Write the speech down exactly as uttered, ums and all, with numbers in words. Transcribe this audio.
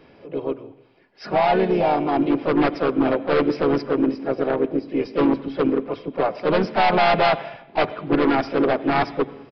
dohodu. Schválili, já mám informace od mého kolegy slovenského ministra zdravotnictví, stejným způsobem bude postupovat slovenská vláda, pak bude následovat náskok